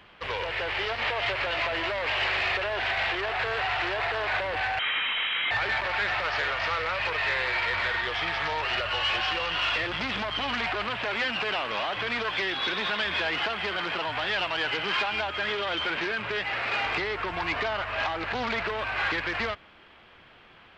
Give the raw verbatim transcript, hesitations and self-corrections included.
setecientos setenta y dos, tres siete siete dos. Hay protestas en la sala porque el nerviosismo y la confusión... El mismo público no se había enterado. Ha tenido que, precisamente a instancias de nuestra compañera María Jesús Canga, ha tenido el presidente que comunicar al público que efectivamente...